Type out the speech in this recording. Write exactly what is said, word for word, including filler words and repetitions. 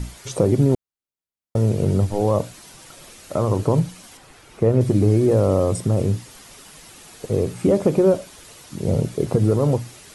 مش تعجبني يعني ان هو انا غلطان. كانت اللي هي اسمها ايه، آه، في اكله كده يعني كانت زمان